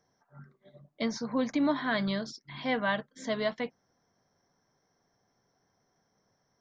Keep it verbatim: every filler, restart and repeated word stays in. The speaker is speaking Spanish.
En sus últimos años, Gebhard se vio afectado por la enfermedad.